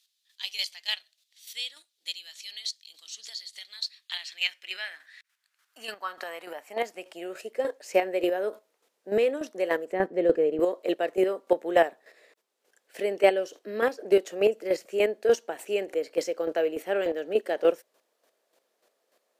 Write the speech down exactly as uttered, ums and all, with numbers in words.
Hay que destacar cero derivaciones en consultas externas a la sanidad privada. Y en cuanto a derivaciones de quirúrgica, se han derivado menos de la mitad de lo que derivó el Partido Popular. Frente a los más de ocho mil trescientos pacientes que se contabilizaron en dos mil catorce,